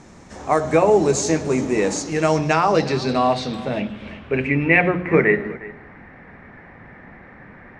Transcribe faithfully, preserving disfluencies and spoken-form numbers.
Our goal is simply this. You know, knowledge is an awesome thing, but if you never put it